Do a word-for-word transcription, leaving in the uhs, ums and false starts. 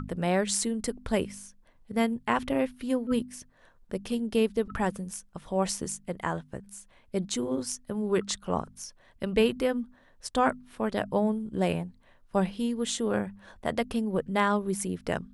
The marriage soon took place, and then after a few weeks, the king gave them presents of horses and elephants, and jewels and rich cloths, and bade them start for their own land, for he was sure that the king would now receive them.